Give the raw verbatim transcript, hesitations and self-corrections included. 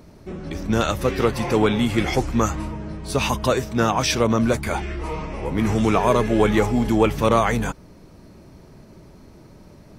إثناء فترة توليه الحكم سحق اثنا عشر مملكة، ومنهم العرب واليهود والفراعنة.